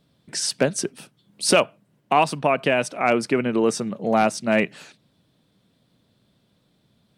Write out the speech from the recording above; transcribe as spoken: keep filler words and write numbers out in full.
expensive. So, awesome podcast. I was giving it a listen last night.